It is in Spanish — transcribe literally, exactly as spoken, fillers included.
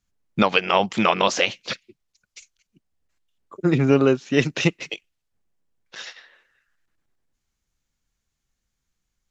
No, pues no, no, no sé. ¿Cuáles son las siete?